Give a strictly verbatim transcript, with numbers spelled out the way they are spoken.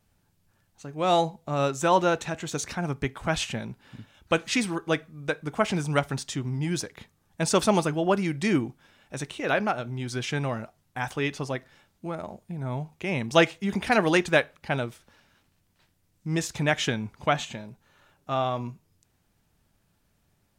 It's like, well, uh, Zelda, Tetris, that's kind of a big question. But she's re- like, the, the question is in reference to music. And so if someone's like, well, what do you do? As a kid, I'm not a musician or an athlete. So it's like, well, you know, games. Like, you can kind of relate to that kind of misconnection question. Um,